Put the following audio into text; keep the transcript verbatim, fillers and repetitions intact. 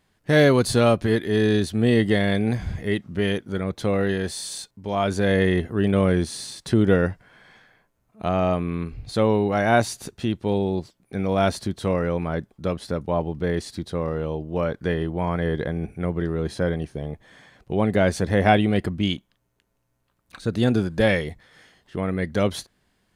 Hey, what's up? It is me again, eight bit, the notorious Blase Renoise tutor. Um, so I asked people in the last tutorial, my dubstep wobble bass tutorial, what they wanted, and nobody really said anything. But one guy said, hey, how do you make a beat? So at the end of the day, if you want to make dubstep,